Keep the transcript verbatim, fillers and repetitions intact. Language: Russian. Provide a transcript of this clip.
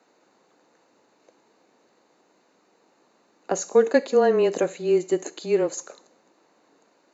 а сколько километров ездят в кировск